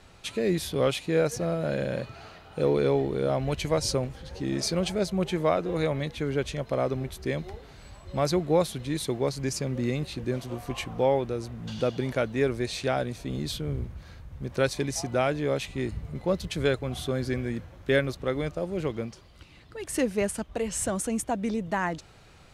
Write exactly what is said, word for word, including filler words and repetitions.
Acho que é isso, eu acho que essa é, é, é, é a motivação, que se não tivesse motivado, realmente eu já tinha parado há muito tempo, mas eu gosto disso, eu gosto desse ambiente dentro do futebol, das, da brincadeira, o vestiário, enfim, isso me traz felicidade. Eu acho que enquanto tiver condições ainda e pernas para aguentar, eu vou jogando. Como é que você vê essa pressão, essa instabilidade?